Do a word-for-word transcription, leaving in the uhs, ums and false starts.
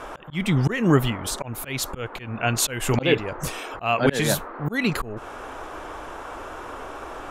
you do written reviews on Facebook and, and social I media, uh, which do, is yeah. really cool.